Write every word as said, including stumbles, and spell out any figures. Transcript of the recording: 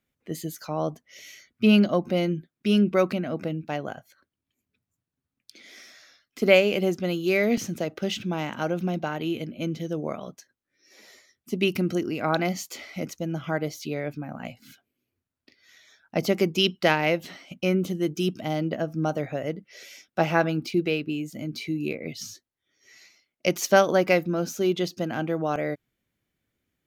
This is called Being Open, Being Broken Open by Love. Today, it has been a year since I pushed Maya out of my body and into the world. To be completely honest, it's been the hardest year of my life. I took a deep dive into the deep end of motherhood by having two babies in two years. It's felt like I've mostly just been underwater